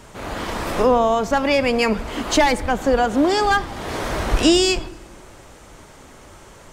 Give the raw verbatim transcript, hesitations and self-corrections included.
Со временем часть косы размыла, и